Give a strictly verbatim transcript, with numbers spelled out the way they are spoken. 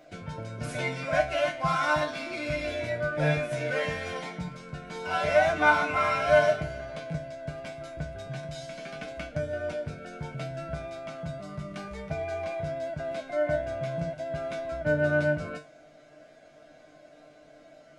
Usiniweke kwa hali mpenzi we, aye mama we.